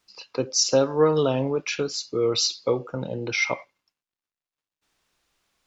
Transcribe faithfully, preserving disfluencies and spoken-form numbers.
that several languages were spoken in the shop.